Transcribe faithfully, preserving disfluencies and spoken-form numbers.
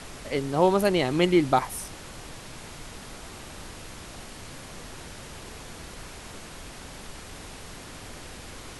ان هو مثلا يعمل لي البحث.